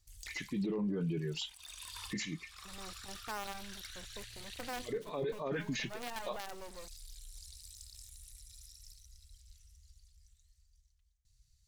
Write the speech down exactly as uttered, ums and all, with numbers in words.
Küçük bir drone gönderiyoruz. Küçük. Arı, arı, arı kuşu.